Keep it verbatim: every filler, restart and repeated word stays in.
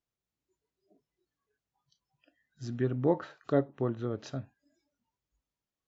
Sberbox как пользоваться?